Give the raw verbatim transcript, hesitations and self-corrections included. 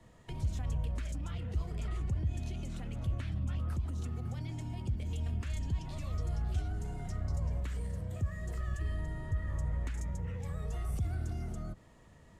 Bitches trying to get in my dough, and one of the chickens trying to get in my coat, cause you were one in a million, there ain't no man like you.